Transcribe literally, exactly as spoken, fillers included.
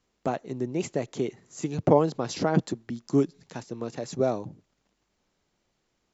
But in the next decade, Singaporeans must strive to be good customers as well.